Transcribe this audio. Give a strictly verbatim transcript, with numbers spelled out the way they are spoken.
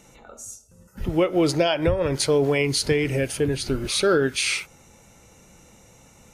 house. What was not known until Wayne State had finished the research